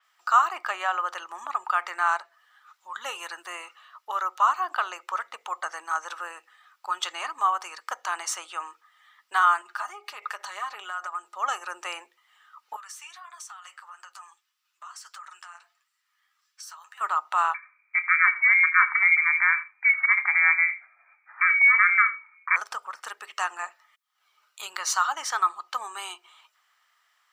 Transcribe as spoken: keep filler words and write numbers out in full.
காரை கையாளுவதில் மும்முரம் காட்டினார். உள்ளே இருந்து ஒரு பாறாங்கல்லை புரட்டி போட்டதன் அதிர்வு கொஞ்ச நேரமாவது இருக்கத்தானே செய்யும். நான் கதை கேட்க தயாரில்லாதவன் போல இருந்தேன். ஒரு சீரான சாலைக்கு வந்ததும் பாசு தொடர்ந்தார். சௌமியோட அப்பா அழுத்த கூட திருப்பிக்கிட்டாங்க. எங்க சாதி சனம் மொத்தமுமே